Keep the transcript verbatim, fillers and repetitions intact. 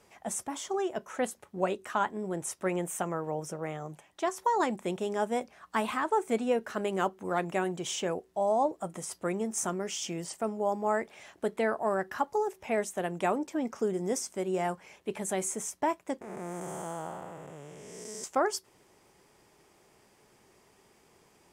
especially a crisp white cotton when spring and summer rolls around. Just while I'm thinking of it, I have a video coming up where I'm going to show all of the spring and summer shoes from Walmart, but there are a couple of pairs that I'm going to include in this video because I suspect that first